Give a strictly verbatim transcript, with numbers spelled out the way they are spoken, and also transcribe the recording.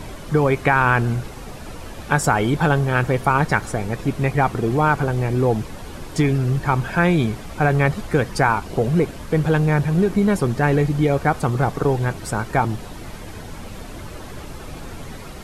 โดยการอาศัยพลังงานไฟฟ้าจากแสงอาทิตย์นะครับหรือว่าพลังงานลมจึงทำให้พลังงานที่เกิดจากผงเหล็กเป็นพลังงานทางเลือกที่น่าสนใจเลยทีเดียวครับสำหรับโรงงานอุตสาหกรรม